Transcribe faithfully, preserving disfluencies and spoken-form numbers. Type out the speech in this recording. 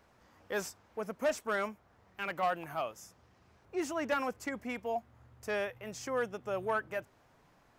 is with a push broom and a garden hose. Usually done with two people to ensure that the work gets